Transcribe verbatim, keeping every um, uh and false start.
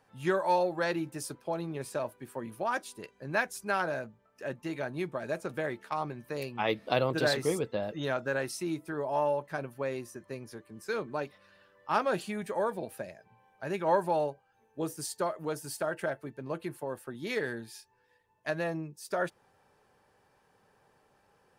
you're already disappointing yourself before you've watched it. And that's not a, a dig on you, Brian. That's a very common thing. I, I don't disagree I, with that. You know, that I see through all kind of ways that things are consumed. Like, I'm a huge Orville fan. I think Orville was the star was the Star Trek we've been looking for for years. And then Star